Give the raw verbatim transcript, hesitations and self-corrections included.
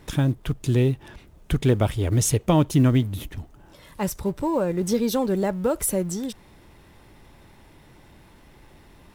restreindre toutes les, toutes les barrières. Mais ce n'est pas antinomique du tout. À ce propos, le dirigeant de Labbox a dit...